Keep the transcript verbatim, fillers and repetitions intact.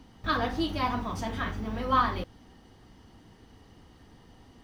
อ่ะแล้วที่แกทำของฉันหายฉันยังไม่ว่าเลย